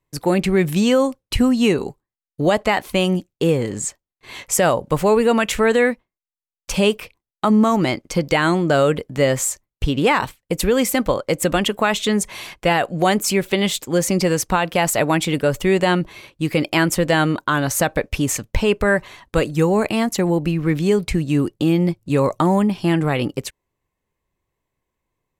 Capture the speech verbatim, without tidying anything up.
is going to reveal to you what that thing is. So before we go much further, take a moment to download this P D F. It's really simple. It's a bunch of questions that once you're finished listening to this podcast, I want you to go through them. You can answer them on a separate piece of paper, but your answer will be revealed to you in your own handwriting. It's